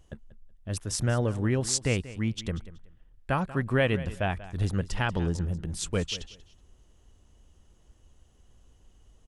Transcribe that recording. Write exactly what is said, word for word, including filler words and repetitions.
As the smell of real steak reached him, Doc regretted the fact that his metabolism had been switched.